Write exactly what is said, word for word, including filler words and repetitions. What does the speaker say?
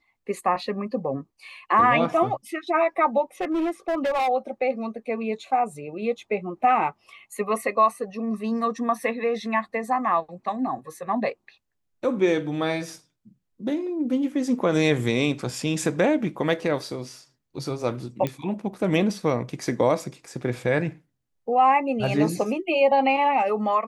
Pistache é muito bom. Você Ah, então gosta? você já acabou que você me respondeu a outra pergunta que eu ia te fazer. Eu ia te perguntar se você gosta de um vinho ou de uma cervejinha artesanal. Então não, você não bebe. Eu bebo, mas bem, bem de vez em quando em evento, assim. Você bebe? Como é que é os seus, os seus hábitos? Me fala um pouco também da sua, o que que você gosta, o que que você prefere. Uai, Às menina, eu sou vezes. mineira, né? Eu moro